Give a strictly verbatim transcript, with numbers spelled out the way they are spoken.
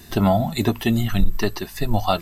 et d'obtenir une tête fémorale